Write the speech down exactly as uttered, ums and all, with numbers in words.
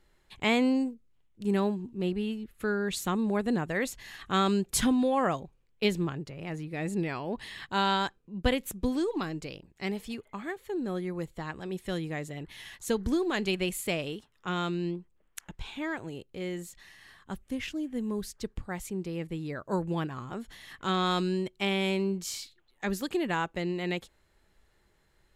And, you know, maybe for some more than others. Um, tomorrow is Monday, as you guys know, uh, but it's Blue Monday. And if you aren't familiar with that, let me fill you guys in. So Blue Monday, they say, um, apparently is officially the most depressing day of the year, or one of. Um, and I was looking it up, and, and I